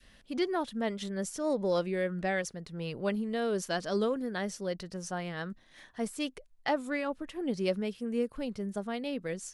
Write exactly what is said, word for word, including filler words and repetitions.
He did not mention a syllable of your embarrassment to me, when he knows that, alone and isolated as I am, I seek every opportunity of making the acquaintance of my neighbours.